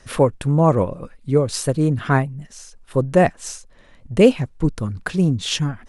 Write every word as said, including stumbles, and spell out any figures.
For tomorrow, your serene highness, for this, they have put on clean shirts.